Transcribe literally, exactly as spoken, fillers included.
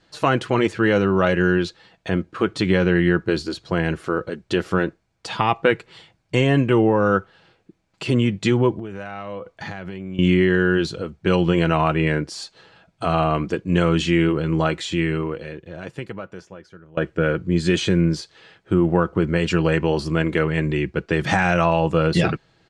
find twenty-three other writers and put together your business plan for a different topic? And or can you do it without having years of building an audience um, that knows you and likes you? And I think about this like sort of like the musicians who work with major labels and then go indie, but they've had all the yeah. sort of